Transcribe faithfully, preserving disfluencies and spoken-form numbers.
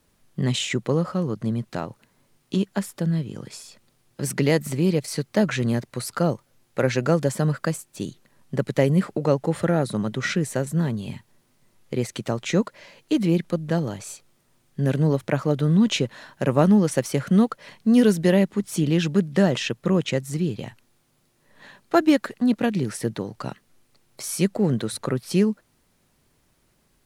Нащупала холодный металл и остановилась. Взгляд зверя все так же не отпускал, прожигал до самых костей, до потайных уголков разума, души, сознания. Резкий толчок, и дверь поддалась. Нырнула в прохладу ночи, рванула со всех ног, не разбирая пути, лишь бы дальше, прочь от зверя. Побег не продлился долго. В секунду скрутил